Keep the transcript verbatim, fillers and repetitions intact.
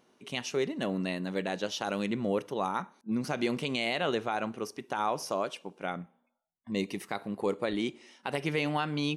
Quem achou ele não, né? Na verdade, acharam ele morto lá. Não sabiam quem era, levaram pro hospital só, tipo, pra meio que ficar com o corpo ali. Até que veio um amigo